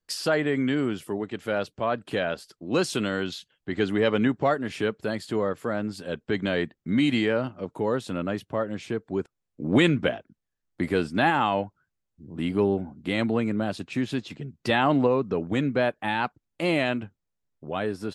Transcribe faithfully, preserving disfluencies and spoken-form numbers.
Exciting news for Wicked Fast podcast listeners, because we have a new partnership thanks to our friends at Big Night Media, of course, and a nice partnership with WynnBET, because now legal gambling in Massachusetts, you can download the WynnBET app. And why is this